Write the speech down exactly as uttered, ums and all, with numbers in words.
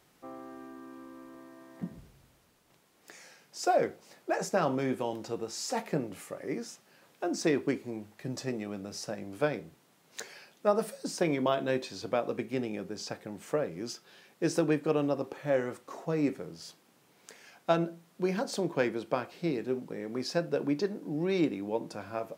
So let's now move on to the second phrase and see if we can continue in the same vein. Now, the first thing you might notice about the beginning of this second phrase is that we've got another pair of quavers. And we had some quavers back here, didn't we? And we said that we didn't really want to have